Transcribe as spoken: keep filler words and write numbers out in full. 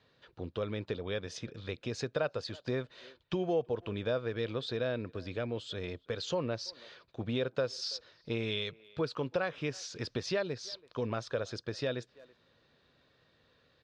Puntualmente le voy a decir de qué se trata. Si usted tuvo oportunidad de verlos, eran, pues digamos, eh, personas cubiertas, eh, pues con trajes especiales, con máscaras especiales.